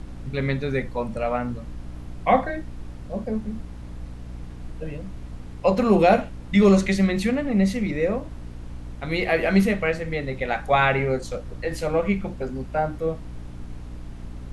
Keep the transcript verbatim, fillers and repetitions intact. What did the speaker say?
Simplemente es de contrabando. Ok, ok, ok. Está bien. Otro lugar, digo, los que se mencionan en ese video, a mí, a, a mí se me parecen bien, de que el acuario, el, zo- el zoológico, pues no tanto.